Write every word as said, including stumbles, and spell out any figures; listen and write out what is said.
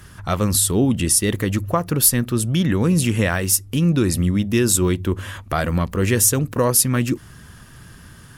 avançou de cerca de quatrocentos bilhões de reais em dois mil e dezoito para uma projeção próxima de